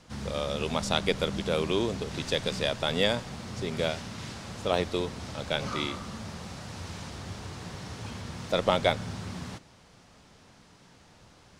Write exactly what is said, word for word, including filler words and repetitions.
ke rumah sakit terlebih dahulu untuk dicek kesehatannya, sehingga setelah itu akan diterbangkan.